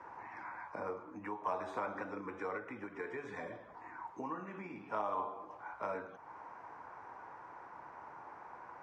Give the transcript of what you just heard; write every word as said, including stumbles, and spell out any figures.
जो पाकिस्तान के अंदर मेजॉरिटी जो जजेस हैं उन्होंने भी आ, आ,